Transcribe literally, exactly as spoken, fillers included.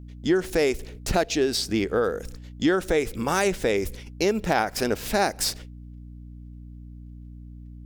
Your faith touches the earth. Your faith, my faith, impacts and affects